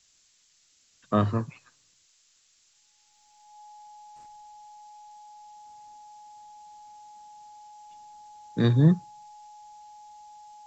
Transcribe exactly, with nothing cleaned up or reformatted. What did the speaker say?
Ajá. Ujú.